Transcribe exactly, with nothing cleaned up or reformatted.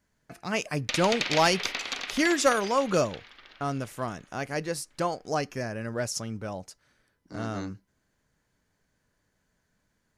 I, I don't like, here's our logo on the front. Like, I just don't like that in a wrestling belt. Mm-hmm. Um,